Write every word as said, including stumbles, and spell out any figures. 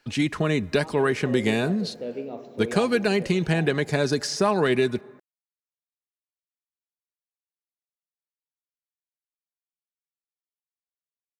G twenty declaration begins. The COVID nineteen pandemic has accelerated the